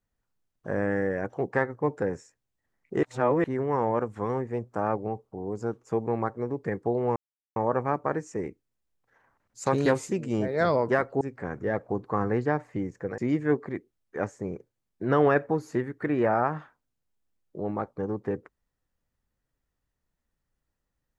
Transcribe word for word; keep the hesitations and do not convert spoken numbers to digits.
É, o que é que acontece? Eles já que uma hora vão inventar alguma coisa sobre uma máquina do tempo, ou uma hora vai aparecer. Só que é Sim, o sim, isso aí é seguinte, de óbvio. acordo, de acordo com a lei da física, né? Possível, cri- assim, não é possível criar uma máquina do tempo